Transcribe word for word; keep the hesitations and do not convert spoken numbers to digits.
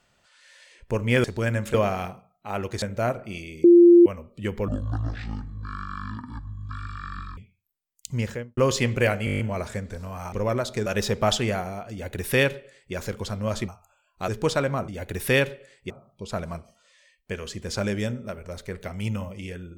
Por miedo se pueden enfrentar a, a lo que sentar y, bueno, yo por mi ejemplo siempre animo a la gente, ¿no? A probarlas, que dar ese paso y a, y a crecer y a hacer cosas nuevas y a, a después sale mal y a crecer y a, pues sale mal. Pero si te sale bien, la verdad es que el camino y el